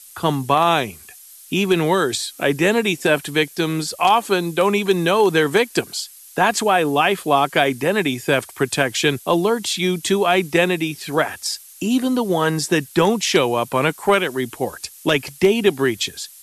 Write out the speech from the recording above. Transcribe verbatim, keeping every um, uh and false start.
combined. Even worse, identity theft victims often don't even know they're victims. That's why LifeLock Identity Theft Protection alerts you to identity threats, even the ones that don't show up on a credit report, like data breaches,